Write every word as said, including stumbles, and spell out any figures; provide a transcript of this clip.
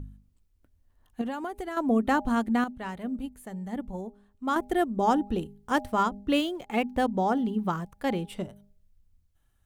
રમતના મોટાભાગના પ્રારંભિક સંદર્ભો માત્ર બોલ પ્લે અથવા પ્લેઇંગ એટ ધ બોલની વાત કરે છે.